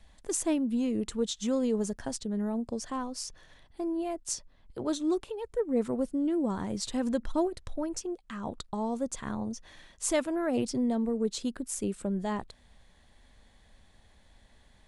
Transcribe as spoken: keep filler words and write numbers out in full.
the same view to which Julia was accustomed in her uncle's house, and yet it was looking at the river with new eyes to have the poet pointing out all the towns, seven or eight in number, which he could see from that